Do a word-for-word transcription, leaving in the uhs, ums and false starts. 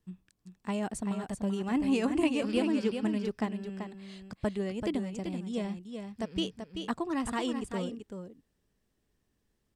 ayo semangat atau gimana, ya udah dia, dia menunjuk, menunjukkan menunjukkan kepedulian itu dengan caranya dia. dia. Tapi tapi aku ngerasain gitu. gitu.